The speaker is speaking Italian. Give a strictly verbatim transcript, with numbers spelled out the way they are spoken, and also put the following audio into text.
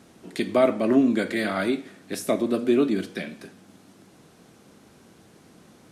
che barba lunga che hai, è stato davvero divertente.